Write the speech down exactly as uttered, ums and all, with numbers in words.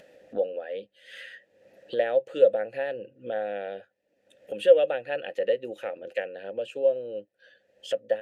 วงไว้แล้วเผื่อบางท่านมาผมเชื่อว่าบางท่านอาจจะได้ดูข่าวเหมือนกันนะครับว่าช่วงสัปดาห์